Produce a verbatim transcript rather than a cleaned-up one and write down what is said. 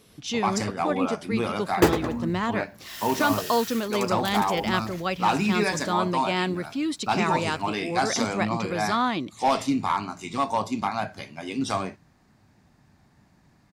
June, according to three people familiar with the matter. Trump ultimately relented after White House counsel Don McGahn refused to carry out the order and threatened to resign.